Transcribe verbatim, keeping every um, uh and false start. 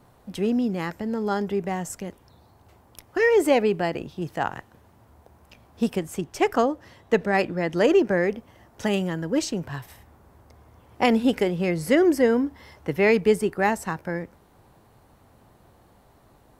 dreamy nap in the laundry basket. Where is everybody? He thought. He could see Tickle, the bright red ladybird, playing on the wishing puff. And he could hear Zoom Zoom, the very busy grasshopper,